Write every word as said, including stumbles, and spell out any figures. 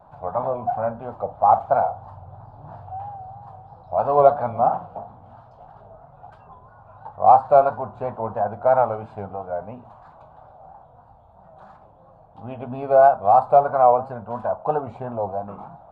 కొడవలి ఫ్రంట్ యొక్క పాత్ర పదవుల కన్నా రాష్ట్రాలకు వచ్చేటువంటి అధికారాల విషయంలో కానీ వీటి మీద రాష్ట్రాలకు రావాల్సినటువంటి హక్కుల విషయంలో కానీ